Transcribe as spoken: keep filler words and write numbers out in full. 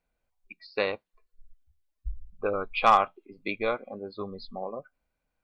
except the chart is bigger and the zoom is smaller.